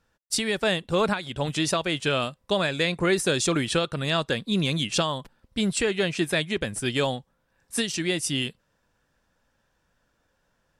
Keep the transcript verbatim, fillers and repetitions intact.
七月份 Toyota 已通知消费者，购买 Land Cruiser 休旅车可能要等一年以上，并确认是在日本自用。自十月起